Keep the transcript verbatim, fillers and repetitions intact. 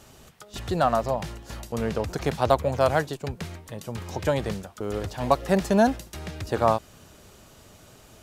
쉽진 않아서 오늘 이제 어떻게 바닥 공사를 할지 좀, 네, 좀 걱정이 됩니다. 그 장박 텐트는 제가